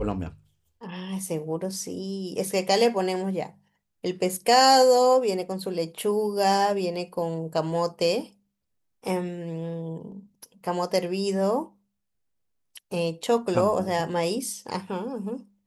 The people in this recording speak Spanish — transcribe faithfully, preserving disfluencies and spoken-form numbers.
Colombia. Ah, seguro sí. Es que acá le ponemos ya. El pescado viene con su lechuga, viene con camote, em, camote hervido, eh, choclo, o sea, Camote. maíz. Ajá, ajá.